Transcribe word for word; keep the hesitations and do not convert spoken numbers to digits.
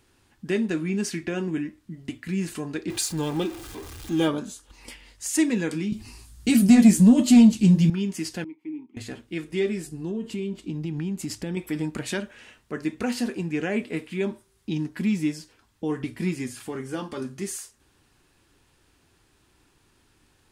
then the venous return will decrease from the, its normal levels. Similarly, if there is no change in the mean systemic filling pressure, if there is no change in the mean systemic filling pressure, but the pressure in the right atrium increases or decreases, for example, this